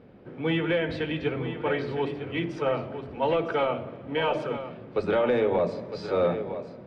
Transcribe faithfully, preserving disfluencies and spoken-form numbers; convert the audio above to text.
Мы являемся лидерами в производстве яйца, молока, мяса. Поздравляю вас с